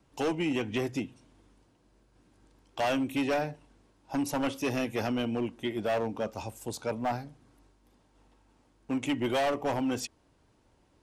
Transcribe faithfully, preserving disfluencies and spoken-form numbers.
कौमी यकजहती कायम की जाए। हम समझते हैं कि हमें मुल्क के इदारों का तहफ़्फ़ुज़ करना है, उनकी बिगाड़ को हमने